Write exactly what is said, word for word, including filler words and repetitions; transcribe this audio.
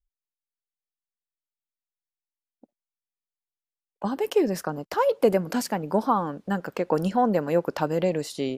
バーベキューですかね。タイってでも確かにご飯なんか結構日本でもよく食べれるし、